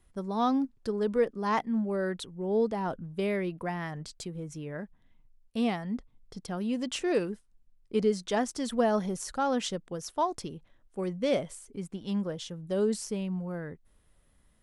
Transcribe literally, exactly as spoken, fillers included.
The long, deliberate Latin words rolled out very grand to his ear, and, to tell you the truth, it is just as well his scholarship was faulty, for this is the English of those same words.